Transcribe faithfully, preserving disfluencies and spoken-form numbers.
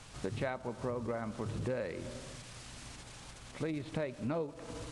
the chapel program for today. Please take note